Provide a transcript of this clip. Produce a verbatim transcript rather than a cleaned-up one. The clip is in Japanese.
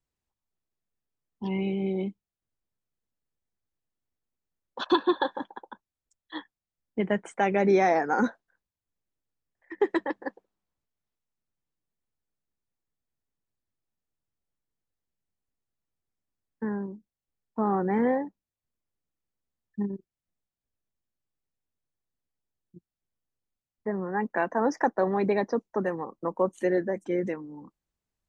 へえ。目立ちたがり屋やな。うん。そうね。うん。でもなんか楽しかった思い出がちょっとでも残ってるだけでも